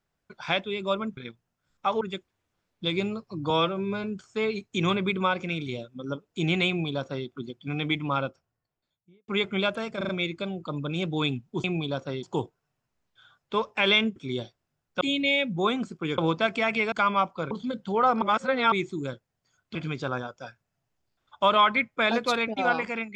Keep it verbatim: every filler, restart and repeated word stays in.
है तो ये गवर्नमेंट पे, अब वो रिजेक्ट, लेकिन गवर्नमेंट से इन्होंने बिड मार के नहीं लिया, मतलब इन्हें नहीं मिला था ये प्रोजेक्ट, इन्होंने बिड मारा था। ये प्रोजेक्ट मिला था एक अमेरिकन कंपनी है बोइंग, उसे मिला था इसको, तो एलेंट लिया है। तो इन्हें बोइंग से प्रोजेक्ट होता क्या कि अगर काम आप कर रहे उसमें थोड़ा मासरन या इशू है तो में चला जाता है, और ऑडिट पहले तो एल एंड टी वाले करेंगे।